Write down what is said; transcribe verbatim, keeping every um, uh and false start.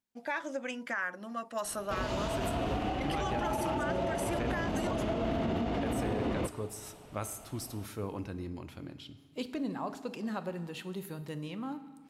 um carro de brincar numa poça d'água, aquilo aproximado parecia um carro de Erzähl ganz kurz, was tust du für Unternehmen und für Menschen? Ich bin in Augsburg Inhaberin der Schule für Unternehmer